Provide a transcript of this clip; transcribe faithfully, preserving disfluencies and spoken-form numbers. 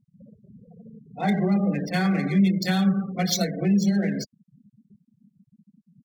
I grew up in a town, a Union town, much like Windsor, and